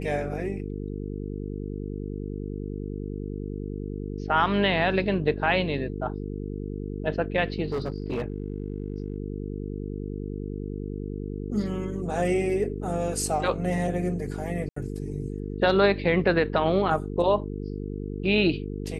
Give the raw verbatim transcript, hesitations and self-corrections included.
क्या है भाई? सामने है लेकिन दिखाई नहीं देता। ऐसा क्या चीज हो सकती है? हम्म, भाई अ, चलो सामने है लेकिन दिखाई नहीं पड़ती। चलो एक हिंट देता हूँ आपको कि ठीक